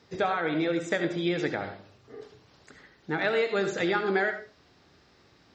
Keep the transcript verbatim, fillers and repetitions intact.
diary nearly seventy years ago. Now, Eliot was a young American